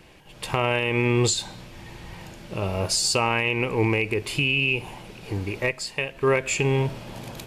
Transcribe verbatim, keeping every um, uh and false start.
times uh, sine omega t in the x hat direction